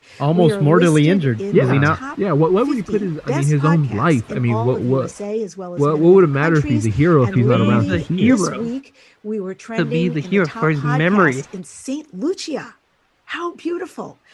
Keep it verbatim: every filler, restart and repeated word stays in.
almost mortally injured. Yeah, is he not? Yeah. What, what would he put his? I mean, his own life. I mean, what what what, what would it matter if he's a hero if he's not around to see hero? This week we were trending to be the hero for his memory in Saint Lucia. How beautiful!